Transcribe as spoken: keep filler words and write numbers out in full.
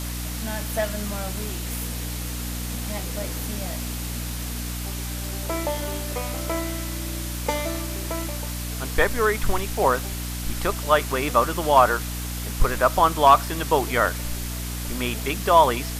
not seven more weeks. You can't quite see it. On February twenty-fourth, we took Lightwave out of the water and put it up on blocks in the boatyard. We made big dollies